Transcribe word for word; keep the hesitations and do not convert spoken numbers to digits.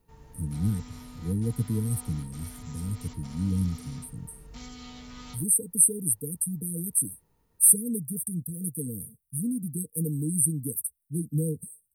And next, we'll look at the aftermath back at the U N conference. This episode is brought to you by Etsy. Sound the gifting chronicle on. You need to get an amazing gift. Wait, no,